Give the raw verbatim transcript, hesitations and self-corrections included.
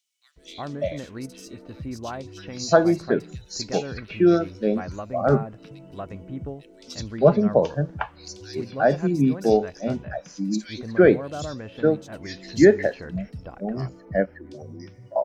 Our mission at Reach is to see lives changed by Christ together in community by loving God, loving people, and reaching our goal. We'd love to have you join us next Sunday. You can learn more about our mission at reach community church dot com.